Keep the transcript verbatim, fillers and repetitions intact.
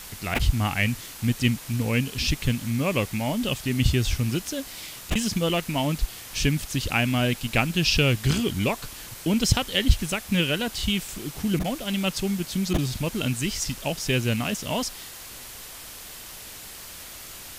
gleich mal ein mit dem neuen schicken Murloc Mount, auf dem ich hier schon sitze. Dieses Murloc Mount schimpft sich einmal gigantischer Grrlock und es hat ehrlich gesagt eine relativ coole Mount-Animation, beziehungsweise das Model an sich sieht auch sehr, sehr nice aus.